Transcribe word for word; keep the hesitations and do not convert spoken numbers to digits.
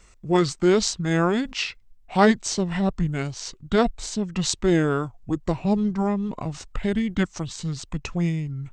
Was this marriage? Heights of happiness, depths of despair, with the humdrum of petty differences between.